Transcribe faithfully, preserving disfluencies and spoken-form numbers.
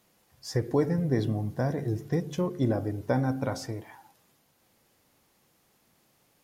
Se pueden desmontar el techo y la ventana trasera.